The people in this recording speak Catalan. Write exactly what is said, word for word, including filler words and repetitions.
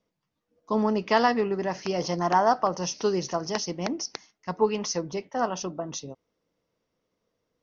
Comunicar la bibliografia generada pels estudis dels jaciments que puguin ser objecte de la subvenció.